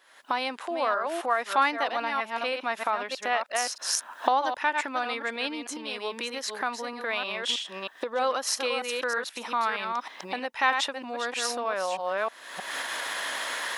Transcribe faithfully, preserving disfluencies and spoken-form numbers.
I am poor, for I find that when I have paid my father's debts, all the patrimony remaining to me will be this crumbling grange, the row of scathed firs behind, and the patch of moorish soil.